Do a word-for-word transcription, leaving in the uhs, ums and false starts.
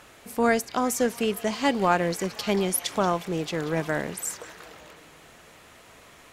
The forest also feeds the headwaters of Kenya's twelve major rivers.